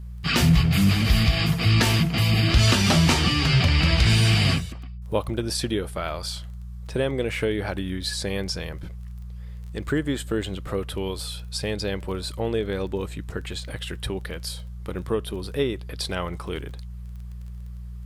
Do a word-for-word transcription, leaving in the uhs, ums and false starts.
Welcome to the Studio Files. Today I'm going to show you how to use SansAmp. In previous versions of Pro Tools, SansAmp was only available if you purchased extra toolkits, but in Pro Tools eight it's now included.